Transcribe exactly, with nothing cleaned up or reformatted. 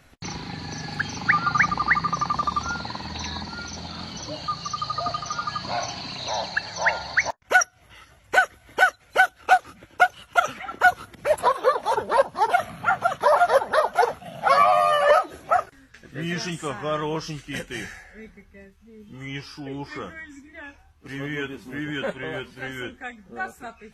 Мишенька, хорошенький ты. Мишуша. Привет, привет, привет, привет.